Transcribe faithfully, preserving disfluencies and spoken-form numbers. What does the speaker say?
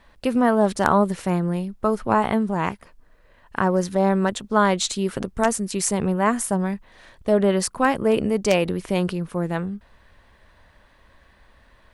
Give my love to all the family, both white and black. I was very much obliged to you for the presents you sent me last summer, though it is quite late in the day to be thanking for them.